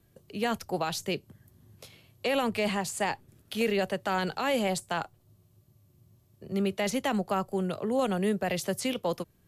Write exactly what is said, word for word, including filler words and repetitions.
jatkuvasti. Elonkehässä kirjoitetaan aiheesta nimittäin sitä mukaan, kun luonnonympäristöt silpoutuvat